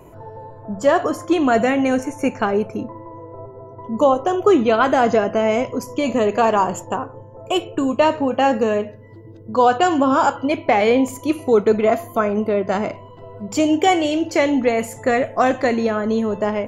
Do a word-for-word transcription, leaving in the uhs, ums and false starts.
जब उसकी मदर ने उसे सिखाई थी। गौतम को याद आ जाता है उसके घर का रास्ता, एक टूटा फूटा घर। गौतम वहाँ अपने पेरेंट्स की फ़ोटोग्राफ फाइंड करता है जिनका नेम चंद्रेस्कर और कल्याणी होता है।